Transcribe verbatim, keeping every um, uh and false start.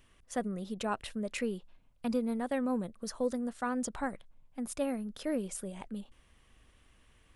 Suddenly he dropped from the tree, and in another moment was holding the fronds apart and staring curiously at me.